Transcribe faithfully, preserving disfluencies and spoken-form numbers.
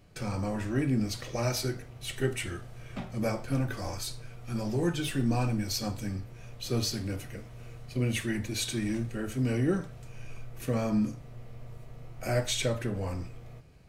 Time I was reading this classic scripture about Pentecost, and the Lord just reminded me of something so significant. So let me just read this to you, very familiar, from Acts chapter one.